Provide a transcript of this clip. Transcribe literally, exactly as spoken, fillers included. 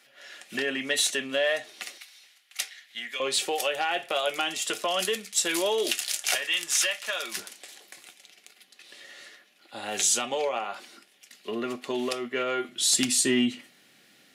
Nearly missed him there. You guys thought I had, but I managed to find him. Two all. Edin Dzeko. Uh, Zamora. Liverpool logo. C C.